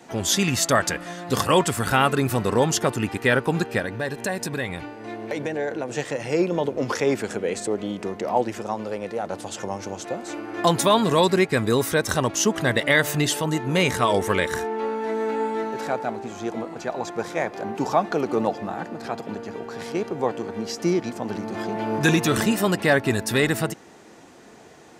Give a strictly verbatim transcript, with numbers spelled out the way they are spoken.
Concilie starten, de grote vergadering van de Rooms-Katholieke Kerk om de kerk bij de tijd te brengen. Ik ben er, laten we zeggen, helemaal door omgeven geweest door, die, door, door al die veranderingen. Ja, dat was gewoon zoals het was. Antoine, Roderick en Wilfred gaan op zoek naar de erfenis van dit mega-overleg. Het gaat namelijk niet zozeer om wat je alles begrijpt en toegankelijker nog maakt, maar het gaat erom dat je ook gegrepen wordt door het mysterie van de liturgie. De liturgie van de kerk in het Tweede Vaticaan.